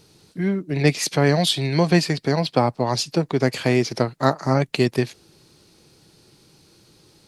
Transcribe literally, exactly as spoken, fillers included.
eu une expérience, une mauvaise expérience par rapport à un site web que tu as créé? C'est un un hack qui a été f